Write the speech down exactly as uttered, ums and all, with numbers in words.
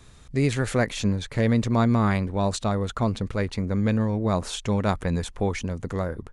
These reflections came into my mind whilst I was contemplating the mineral wealth stored up in this portion of the globe.